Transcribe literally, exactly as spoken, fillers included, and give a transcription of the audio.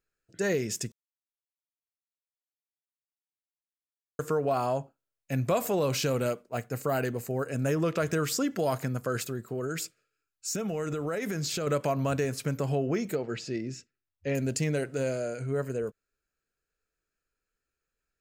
days to for a while. And Buffalo showed up like the Friday before, and they looked like they were sleepwalking the first three quarters. Similar, the Ravens showed up on Monday and spent the whole week overseas, and the team that the whoever they were